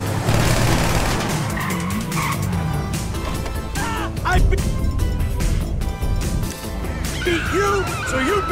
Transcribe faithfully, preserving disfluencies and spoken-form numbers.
I beat you, so you